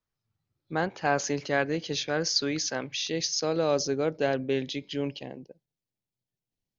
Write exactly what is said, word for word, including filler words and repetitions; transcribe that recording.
من تحصیل کرده کشور سوئیسم. شش سال آزگار در بلژیک جون کندم.